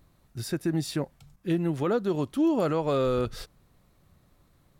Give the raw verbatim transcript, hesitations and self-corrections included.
de cette émission. Et nous voilà de retour. Alors, euh,